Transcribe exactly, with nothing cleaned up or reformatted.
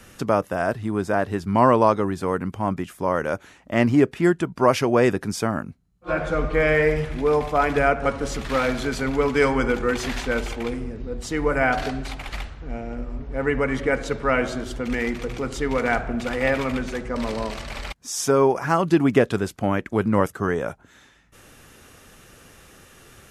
about that. He was at his Mar-a-Lago resort in Palm Beach, Florida, and he appeared to brush away the concern. That's okay. We'll find out what the surprise is, and we'll deal with it very successfully. Let's see what happens. Uh, everybody's got surprises for me, but let's see what happens. I handle them as they come along. So how did we get to this point with North Korea?